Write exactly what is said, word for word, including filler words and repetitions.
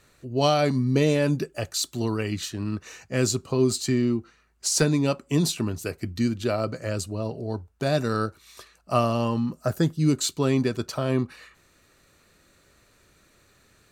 Why manned exploration as opposed to sending up instruments that could do the job as well or better? Um, I think you explained at the time